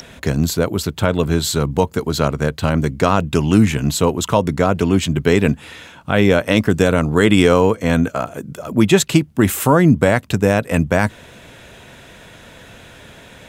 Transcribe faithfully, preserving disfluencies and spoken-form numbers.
That was the title of his uh, book that was out at that time, The God Delusion. So it was called The God Delusion Debate, and I uh, anchored that on radio, and uh, we just keep referring back to that and back.